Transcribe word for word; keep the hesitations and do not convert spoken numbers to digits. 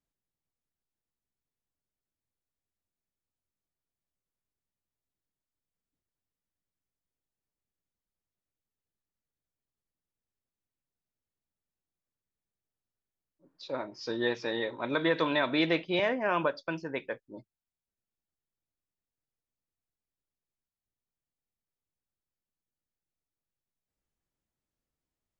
अच्छा, सही है सही है। मतलब ये तुमने अभी देखी है या बचपन से देख रखी है?